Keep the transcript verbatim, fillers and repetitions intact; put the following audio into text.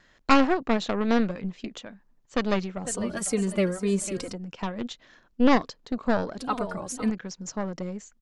"I hope I shall remember in future," said Lady Russell, Lady as soon as they were reseated in the carriage, "not to call at Uppercross in the Christmas holidays."